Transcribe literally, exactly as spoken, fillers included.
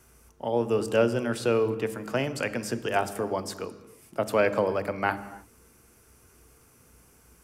all of those dozen or so different claims, I can simply ask for one scope. That's why I call it like a map.